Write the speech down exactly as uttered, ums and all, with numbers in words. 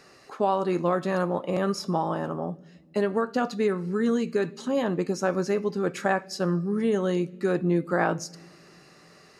quality large animal and small animal. And it worked out to be a really good plan because I was able to attract some really good new grads.